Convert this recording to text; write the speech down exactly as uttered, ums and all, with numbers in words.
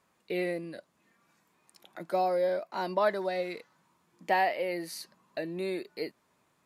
in Agar.io. And by the way, that is a new it